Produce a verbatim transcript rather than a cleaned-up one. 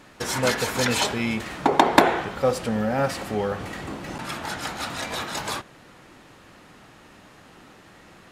It's not the finish the, the customer asked for.